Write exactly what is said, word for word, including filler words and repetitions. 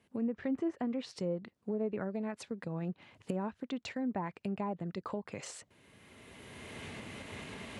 When the princes understood whither the Argonauts were going, they offered to turn back and guide them to Colchis.